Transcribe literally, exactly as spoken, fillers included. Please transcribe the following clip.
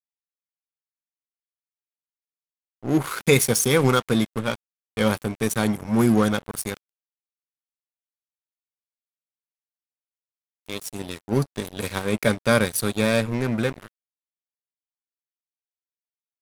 Uf, esa sí es una película de bastantes años, muy buena por cierto. Que si les guste, les ha de cantar, eso ya es un emblema.